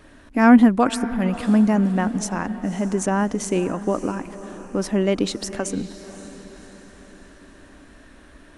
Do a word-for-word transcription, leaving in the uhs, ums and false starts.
Gowran had watched the pony coming down the mountainside and had desired to see of what like was her ladyship's cousin.